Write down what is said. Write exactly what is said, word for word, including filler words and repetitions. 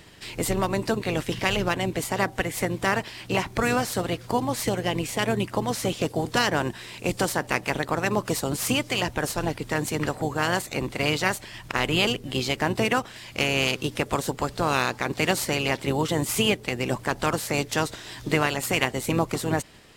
Es el momento en que los fiscales van a empezar a presentar las pruebas sobre cómo se organizaron y cómo se ejecutaron estos ataques. Recordemos que son siete las personas que están siendo juzgadas, entre ellas Ariel Guille Cantero, eh, y que por supuesto a Cantero se le atribuyen siete de los catorce hechos de balaceras. Decimos que es una